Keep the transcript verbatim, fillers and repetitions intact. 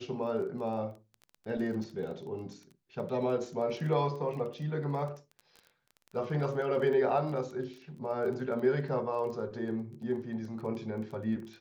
schon mal immer erlebenswert. Und ich habe damals mal einen Schüleraustausch nach Chile gemacht. Da fing das mehr oder weniger an, dass ich mal in Südamerika war und seitdem irgendwie in diesen Kontinent verliebt.